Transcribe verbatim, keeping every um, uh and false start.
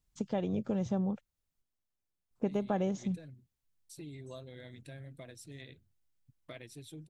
ese cariño y con ese amor. ¿Qué te Sí, a mí parece? también. Sí, igual, obvio, a mí también me parece, parece súper.